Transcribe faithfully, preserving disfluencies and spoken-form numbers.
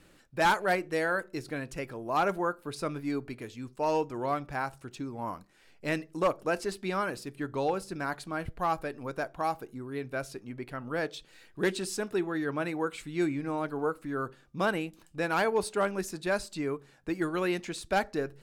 That right there is going to take a lot of work for some of you because you followed the wrong path for too long. And look, let's just be honest. If your goal is to maximize profit and with that profit you reinvest it and you become rich, rich is simply where your money works for you. You no longer work for your money. Then I will strongly suggest to you that you're really introspective